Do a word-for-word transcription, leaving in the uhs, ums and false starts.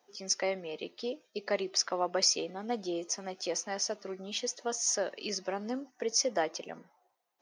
Латинской Америки и Карибского бассейна надеется на тесное сотрудничество с избранным Председателем.